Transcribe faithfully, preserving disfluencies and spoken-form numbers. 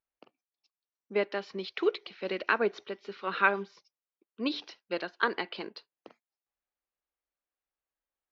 Wer das nicht tut, gefährdet Arbeitsplätze, Frau Harms, nicht wer das anerkennt.